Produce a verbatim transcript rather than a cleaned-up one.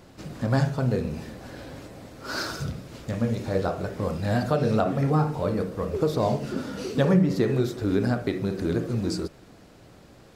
เห็นไหมข้อหนึ่งยังไม่มีใครหลับและกรนนะข้อหนึ่งหลับไม่ว่าขออย่ากรนข้อสองยังไม่มีเสียงมือถือนะฮะปิดมือถือและเครื่องมือสื่อ